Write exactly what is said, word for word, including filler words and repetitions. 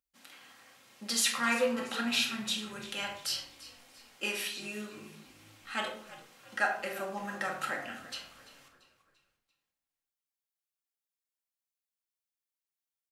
describing the punishment you would get if you had got, if a woman got pregnant.